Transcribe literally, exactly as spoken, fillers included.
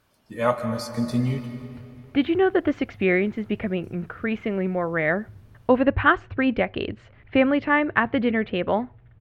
The alchemist continued. Did you know that this experience is becoming increasingly more rare? Over the past three decades, family time at the dinner table,